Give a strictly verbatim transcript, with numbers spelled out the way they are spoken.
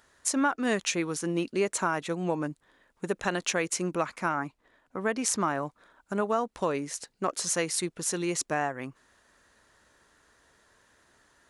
Sir Matt Murtry was a neatly attired young woman with a penetrating black eye, a ready smile, and a well-poised, not to say supercilious bearing.